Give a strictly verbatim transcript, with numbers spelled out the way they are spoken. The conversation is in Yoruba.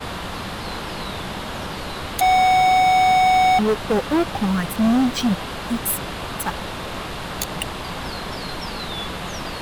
ọ̀pọ̀ ọ̀kan àti méjì x